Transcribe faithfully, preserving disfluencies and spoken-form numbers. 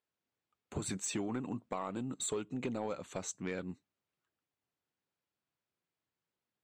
Positionen und Bahnen sollten genauer erfasst werden.